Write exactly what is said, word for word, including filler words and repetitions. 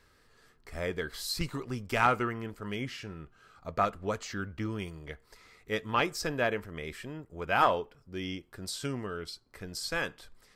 Okay, they're secretly gathering information about what you're doing. It might send that information without the consumer's consent.